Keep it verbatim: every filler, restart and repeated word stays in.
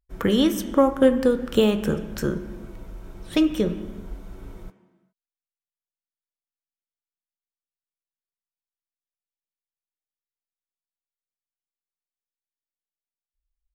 Please progress to. Thank you.